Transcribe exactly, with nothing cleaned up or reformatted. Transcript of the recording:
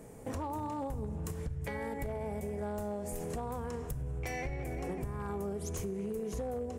home. My daddy lost the farm when I was two years old.